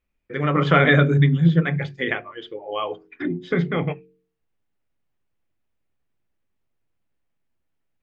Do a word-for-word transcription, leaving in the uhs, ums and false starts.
Tengo una personalidad en inglés y una en castellano. Y es como, wow.